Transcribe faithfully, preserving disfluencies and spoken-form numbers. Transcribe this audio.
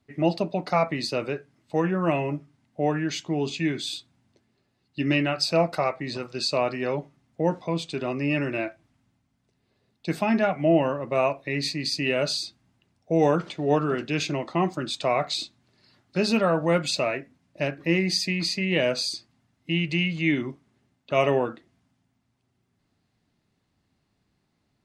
Make multiple copies of it for your own or your school's use. You may not sell copies of this audio or post it on the internet. To find out more about A C C S or to order additional conference talks, visit our website at a c c s e d u dot org.